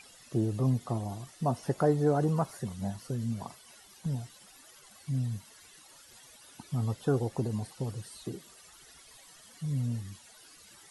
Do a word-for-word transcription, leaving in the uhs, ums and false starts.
っていう文化は、まあ世界中ありますよね、そういうのは。ね、うん。あの中国でもそうですし、うん。